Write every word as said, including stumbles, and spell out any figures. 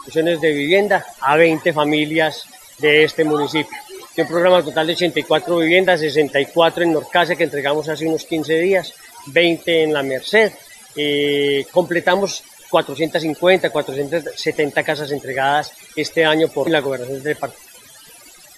soluciones de vivienda a veinte familias de este municipio. De un programa total de ochenta y cuatro viviendas, sesenta y cuatro en Norcasia que entregamos hace unos quince días, veinte en La Merced. Eh, completamos cuatrocientas cincuenta, cuatrocientas setenta casas entregadas este año por la gobernación del departamento.